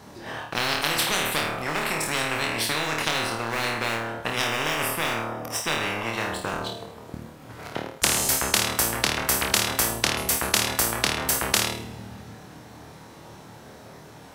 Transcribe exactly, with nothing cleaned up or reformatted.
Uh, it's quite fun. You look into the end of it, you see all the colours of the rainbow, and you have a lot of fun studying your gemstones.